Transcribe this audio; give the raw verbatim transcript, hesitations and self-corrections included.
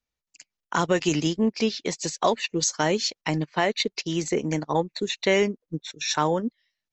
Aber gelegentlich ist es aufschlussreich, eine falsche These in den Raum zu stellen und zu schauen,